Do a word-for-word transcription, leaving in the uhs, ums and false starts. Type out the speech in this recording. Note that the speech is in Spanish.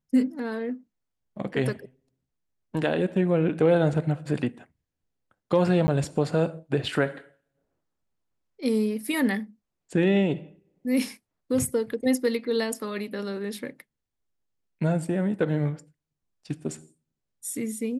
A ver, Ok, te toca. ya, yo te digo, te voy a lanzar una facilita. ¿Cómo se llama la esposa de Shrek? Eh, Fiona. Sí, Sí, justo, creo que mis películas favoritas las de Shrek. no, sí, a mí también me gusta. Chistoso. Sí, sí.